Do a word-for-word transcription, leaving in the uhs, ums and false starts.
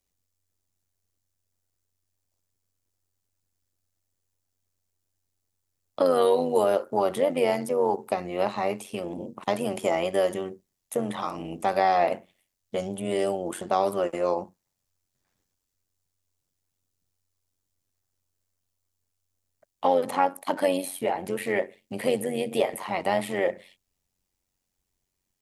呃，我我这边就感觉还挺还挺便宜的，就正常大概人均五十刀左右。哦，它它可以选，就是你可以自己点菜，但是